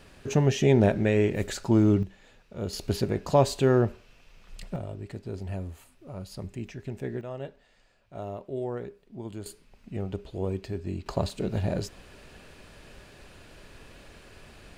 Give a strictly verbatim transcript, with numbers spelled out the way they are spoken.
virtual machine that may exclude a specific cluster uh, because it doesn't have uh, some feature configured on it, uh, or it will just you know deploy to the cluster that has